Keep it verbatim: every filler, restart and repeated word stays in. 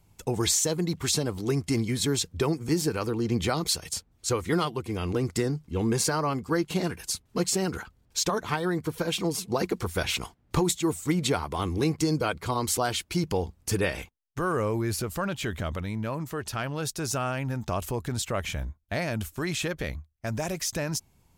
Over seventy percent of LinkedIn users don't visit other leading job sites. So if you're not looking on LinkedIn, you'll miss out on great candidates like Sandra. Start hiring professionals like a professional. Post your free job on linkedin dot com slash people today. Burrow is a furniture company known for timeless design and thoughtful construction and free shipping. And that extends